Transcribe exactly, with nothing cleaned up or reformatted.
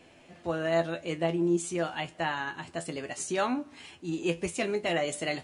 poder eh, dar inicio a esta, a esta celebración y especialmente agradecer a los